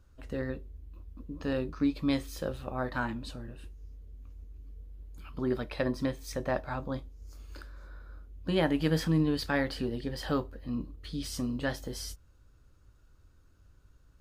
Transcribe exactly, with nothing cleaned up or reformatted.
They're the Greek myths of our time, sort of. I believe like Kevin Smith said that probably. But yeah, they give us something to aspire to. They give us hope and peace and justice.